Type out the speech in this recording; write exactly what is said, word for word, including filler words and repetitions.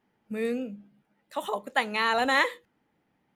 มึงเขาขอกูแต่งงานแล้วนะ